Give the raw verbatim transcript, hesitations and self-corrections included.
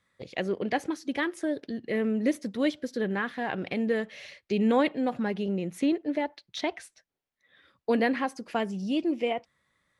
Also, und das machst du die ganze L ähm, Liste durch, bis du dann nachher am Ende den neunten noch mal gegen den zehnten Wert checkst. Und dann hast du quasi jeden Wert